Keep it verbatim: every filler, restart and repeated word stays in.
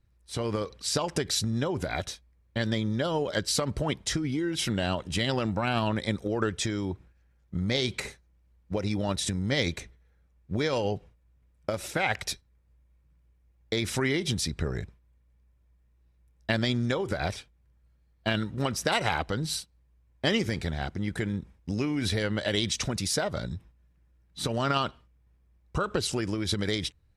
So the Celtics know that, and they know at some point two years from now, Jaylen Brown, in order to make what he wants to make, will affect a free agency period. And they know that. And once that happens, anything can happen. You can lose him at age twenty-seven. So why not purposefully lose him at age